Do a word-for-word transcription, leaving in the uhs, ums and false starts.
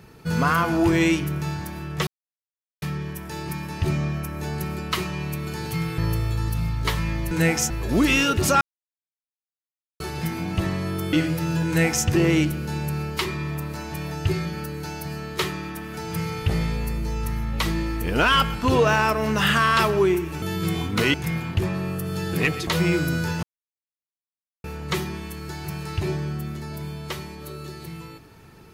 my way. Next we'll talk the next day. And I pull out on the highway, make an empty field.